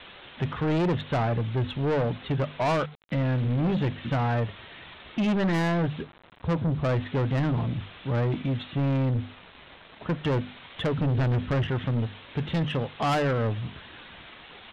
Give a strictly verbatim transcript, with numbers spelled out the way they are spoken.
the creative side of this world to the art and music side, even as token price go down, right? You've seen crypto tokens under pressure from the potential ire of